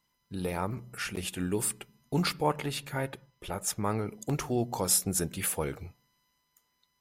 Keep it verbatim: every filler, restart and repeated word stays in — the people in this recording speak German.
Lärm, schlechte Luft, Unsportlichkeit, Platzmangel und hohe Kosten sind die Folgen.